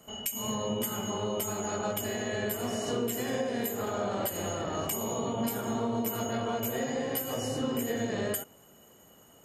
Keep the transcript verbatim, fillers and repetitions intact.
Om Namo Bhagavate Vasudevaya. Om Namo Bhagavate Vasudevaya.